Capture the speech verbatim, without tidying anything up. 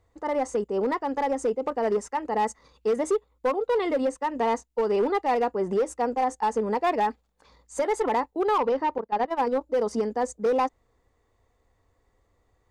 cántara de aceite, una cántara de aceite por cada diez cántaras, es decir, por un tonel de diez cántaras o de una carga, pues diez cántaras hacen una carga. Se reservará una oveja por cada rebaño de doscientas de las